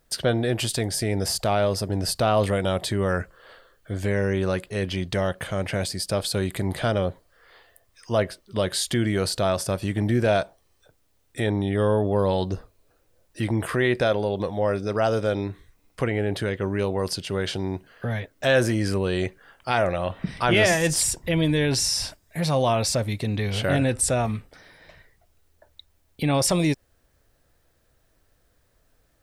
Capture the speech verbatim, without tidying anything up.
It's been interesting seeing the styles. I mean, the styles right now too are very like edgy, dark, contrasty stuff. So you can kind of like like studio style stuff. You can do that in your world. You can create that a little bit more rather than putting it into like a real world situation right as easily. I don't know. I'm yeah, just... it's. I mean, there's there's a lot of stuff you can do, sure. and it's um, you know, some of these.